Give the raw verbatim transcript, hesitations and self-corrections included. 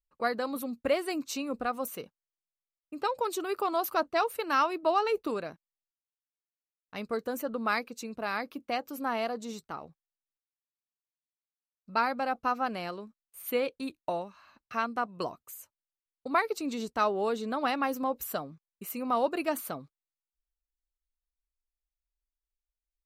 guardamos um presentinho para você. Então, continue conosco até o final e boa leitura! A importância do marketing para arquitetos na era digital. Bárbara Pavanello, C E O, Randablocks. O marketing digital hoje não é mais uma opção, e sim uma obrigação.